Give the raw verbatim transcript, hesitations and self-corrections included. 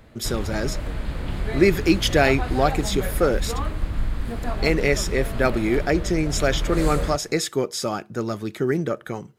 themselves as. Live each day like it's your first. N S F W eighteen slash twenty-one plus escort site, the lovely Corinne dot com.